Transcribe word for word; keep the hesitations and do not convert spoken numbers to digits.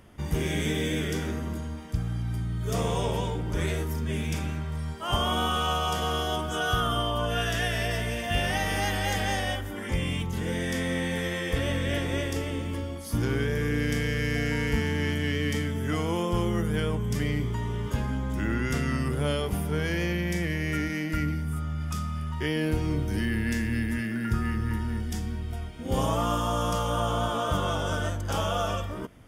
In thee. What